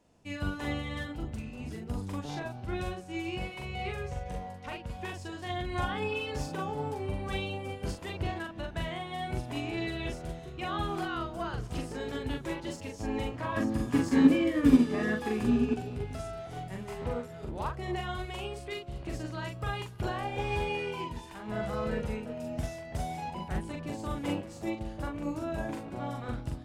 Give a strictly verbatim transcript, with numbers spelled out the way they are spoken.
and Louise in those push-up braziers, tight dresses and rhinestone rings, drinking up the band's beers. Young love was kissing under bridges, kissing in cars, kissing in cafes, and they were walking down Main Street, kisses like bright flags on the holidays. In France, they kiss on Main Street, amour, mama.